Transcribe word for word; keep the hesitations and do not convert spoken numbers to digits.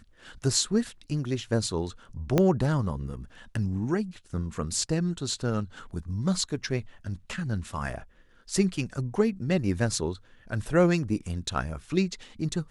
The swift English vessels bore down on them and raked them from stem to stern with musketry and cannon fire, sinking a great many vessels and throwing the entire fleet into